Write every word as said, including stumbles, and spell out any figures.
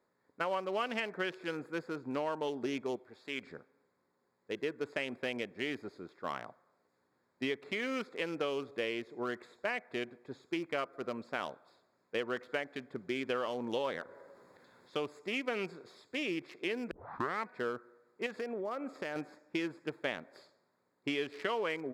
Now, on the one hand, Christians, this is normal legal procedure. They did the same thing at Jesus' trial. The accused in those days were expected to speak up for themselves. They were expected to be their own lawyer. So Stephen's speech in the chapter is in one sense his defense. He is showing